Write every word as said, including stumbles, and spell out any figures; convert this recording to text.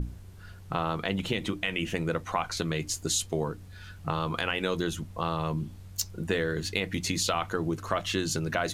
um, and you can't do anything that approximates the sport. Um, and I know there's um, there's amputee soccer with crutches, and the guys